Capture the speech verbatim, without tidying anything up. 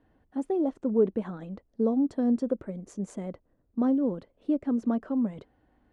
As they left the wood behind, Long turned to the prince and said, "My lord, here comes my comrade."